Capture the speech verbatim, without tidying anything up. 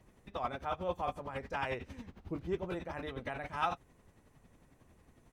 ต่อนะครับเพื่อความสบายใจคุณพี่ก็บริการดีเหมือนกันนะครับ